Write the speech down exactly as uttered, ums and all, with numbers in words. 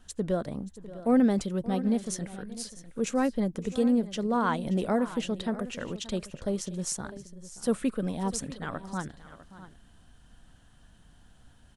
the building, ornamented with magnificent fruits, which ripen at the beginning of July in the artificial temperature which takes the place of the sun, so frequently absent in our climate.